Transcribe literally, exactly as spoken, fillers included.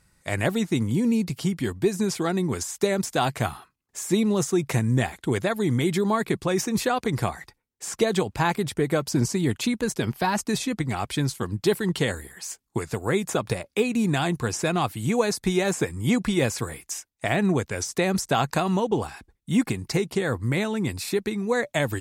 and everything you need to keep your business running with Stamps dot com. Seamlessly connect with every major marketplace and shopping cart. Schedule package pickups and see your cheapest and fastest shipping options from different carriers, with rates up to eighty-nine percent off U S P S and U P S rates. And with the Stamps dot com mobile app, you can take care of mailing and shipping wherever